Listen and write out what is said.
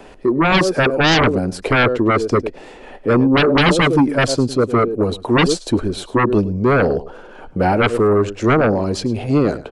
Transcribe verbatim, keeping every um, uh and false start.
It was, at all events, characteristic, and what was of the essence of it was grist to his scribbling mill, matter for his journalizing hand.